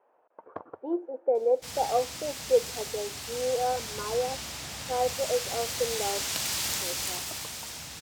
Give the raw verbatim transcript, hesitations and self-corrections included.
Dies ist der letzte Aufruf für Passagier Meyers, falls er es auf dem Lautsprecher